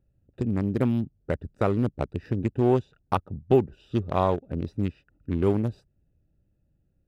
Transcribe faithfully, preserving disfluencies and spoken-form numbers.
تہٕ نندرم پٮ۪ٹھٕ ژلنہٕ پتہٕ شۅنگِتھ اوس اکھ بوڈ سٕہہ آو ٲمِس نِش لیونس